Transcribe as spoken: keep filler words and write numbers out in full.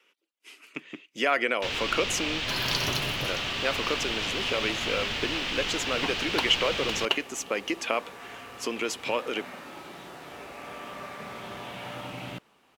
Ja, genau. Vor kurzem, oder, ja, vor kurzem ist es nicht, aber ich äh, bin letztes Mal wieder drüber gestolpert, und zwar gibt es bei GitHub so ein Respo- Re-